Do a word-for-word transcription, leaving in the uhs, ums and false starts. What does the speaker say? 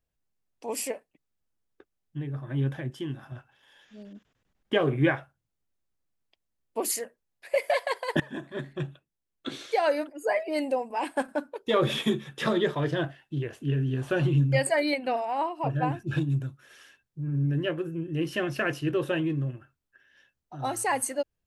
不是。那个好像又太近了哈。嗯，钓鱼啊。不是。钓鱼不算运动吧？钓鱼钓鱼好像也也也算运动，也算运动哦，好好像也吧。算运动。嗯，人家不是连像下棋都算运动吗？哦，啊，下棋的